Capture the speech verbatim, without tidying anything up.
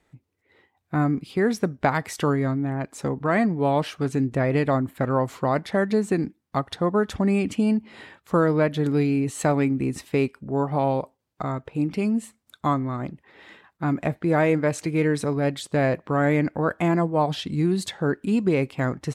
Um, here's the backstory on that. So Brian Walsh was indicted on federal fraud charges in October twenty eighteen for allegedly selling these fake Warhol uh, paintings online. Um, F B I investigators alleged that Brian or Anna Walsh used her eBay account to